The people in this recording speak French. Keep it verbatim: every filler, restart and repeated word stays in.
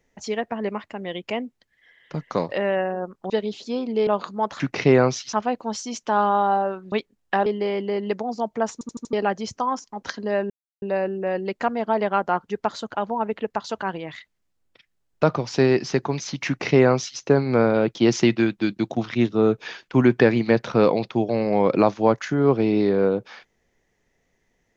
attirés par les marques américaines. D'accord. Euh, on vérifie les, leurs montres. Tu crées un Le système. travail consiste à, oui, à les, les, les bons emplacements et la distance entre le- le- le- les caméras, les radars du pare-choc avant avec le pare-choc arrière. D'accord, c'est, c'est comme si tu crées un système euh, qui essaye de, de, de couvrir euh, tout le périmètre euh, entourant euh, la voiture et euh,